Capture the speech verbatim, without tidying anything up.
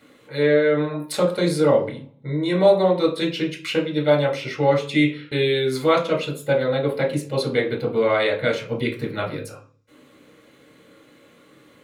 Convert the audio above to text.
co ktoś zrobi. Nie mogą dotyczyć przewidywania przyszłości, zwłaszcza przedstawionego w taki sposób, jakby to była jakaś obiektywna wiedza.